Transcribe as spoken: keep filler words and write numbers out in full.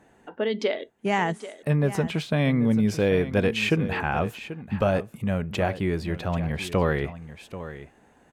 But it did. Yes. But it did. And it's yes. interesting and when it's you interesting say that it shouldn't have, it shouldn't have, but, you know, Jackie, as you're, you know, telling, Jackie your story, you're telling your story,